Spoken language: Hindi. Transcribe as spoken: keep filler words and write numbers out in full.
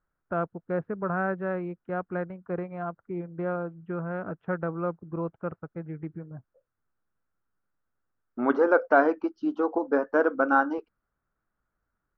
तो आपको कैसे बढ़ाया जाए, ये क्या प्लानिंग करेंगे आपकी इंडिया जो है अच्छा डेवलप्ड ग्रोथ कर सके जीडीपी में। मुझे लगता है कि चीजों को बेहतर बनाने